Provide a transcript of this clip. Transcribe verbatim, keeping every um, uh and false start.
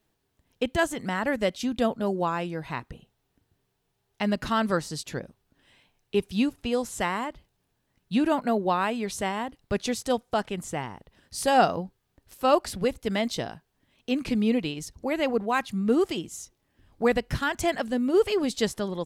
It doesn't matter that you don't know why you're happy. And the converse is true. If you feel sad, you don't know why you're sad, but you're still fucking sad. So, folks with dementia in communities where they would watch movies, where the content of the movie was just a little